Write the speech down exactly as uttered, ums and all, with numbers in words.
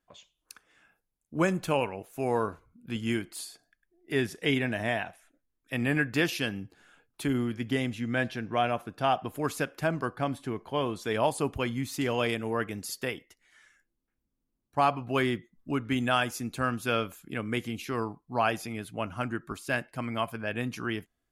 Win total for the Utes is eight and a half. And in addition to the games you mentioned right off the top, before September comes to a close, they also play U C L A and Oregon State. Probably would be nice in terms of, you know, making sure Rising is one hundred percent coming off of that injury if